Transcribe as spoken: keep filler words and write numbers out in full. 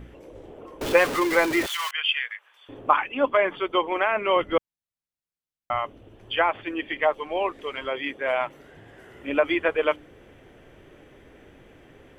Sempre un grandissimo piacere. Ma io penso dopo un anno il governo ha già significato molto nella vita, nella vita della